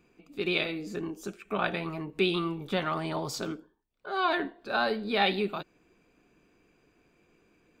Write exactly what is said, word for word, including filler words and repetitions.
videos and subscribing and being generally awesome. Uh, uh, yeah, you guys.